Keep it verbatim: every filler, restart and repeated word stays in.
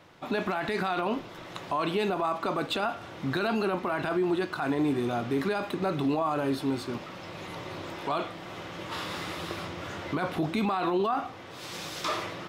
अपने पराठे खा रहा हूँ और ये नवाब का बच्चा गरम गरम पराठा भी मुझे खाने नहीं दे रहा। देख रहे आप कितना धुआं आ रहा है इसमें से, और मैं फूंकी मार लूँगा